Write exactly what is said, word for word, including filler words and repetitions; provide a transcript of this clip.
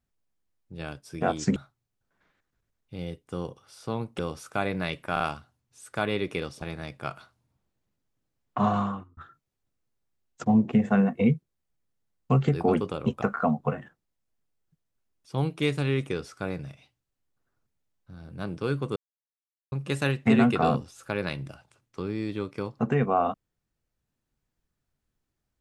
じゃあ次。じゃあ次。えっと、尊敬を好かれないか、好かれるけどされないか。ああ、尊敬されない。えこれ結構いどういうことだろうか。一択かも、これ。尊敬されるけど好かれない。うん、なん、どういうこと？尊敬されてえ、なんか、るけど好かれないんだ。どういう状況？例えば、